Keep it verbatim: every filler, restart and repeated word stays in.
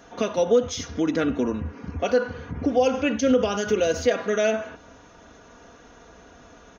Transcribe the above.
রক্ষা কবচ পরিধান করুন। অর্থাৎ খুব অল্পের জন্য বাধা চলে আসছে, আপনারা